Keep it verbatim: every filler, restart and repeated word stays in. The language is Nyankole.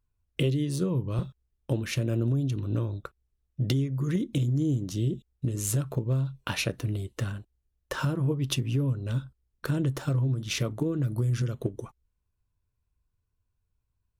Erizooba omushana ni mwingi munonga. Diguri enyingi niziza kuba ashatu n'etaano. Tihariho bicu byona kandi tihariho omugisha gwona gw'enjura kugwa.